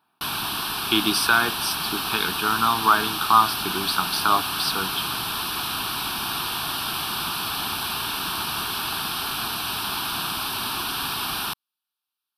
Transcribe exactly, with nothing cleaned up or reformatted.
He decides to take a journal writing class to do some self-research.